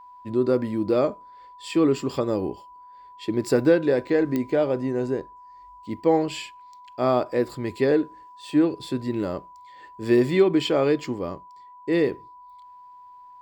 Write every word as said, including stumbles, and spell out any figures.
Noda Biyuda sur le Shulchan Aruch. Chez Metzaded Leakel Beikar Adin Hazeh, qui penche à être Mekel sur ce din-là. Ve'evio Besha'arei Tshuva, et